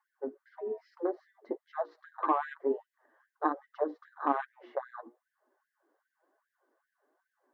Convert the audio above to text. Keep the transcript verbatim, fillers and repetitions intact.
So please listen to Justin Harvey on the Justin Harvey Show.